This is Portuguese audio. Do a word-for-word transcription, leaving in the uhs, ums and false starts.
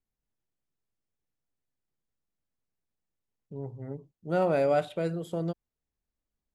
Uhum. Não, é, eu acho que faz um sono.